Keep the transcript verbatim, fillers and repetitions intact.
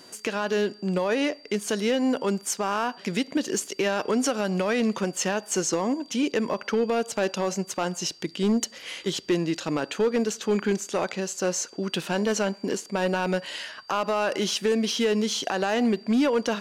gerade neu installieren, und zwar gewidmet ist er unserer neuen Konzertsaison, die im Oktober zweitausendzwanzig beginnt. Ich bin die Dramaturgin des Tonkünstlerorchesters, Ute van der Sanden ist mein Name, aber ich will mich hier nicht allein mit mir unterhalten.